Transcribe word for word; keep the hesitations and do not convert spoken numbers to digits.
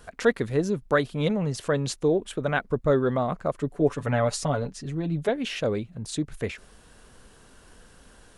That trick of his of breaking in on his friend's thoughts with an apropos remark after a quarter of an hour's silence is really very showy and superficial.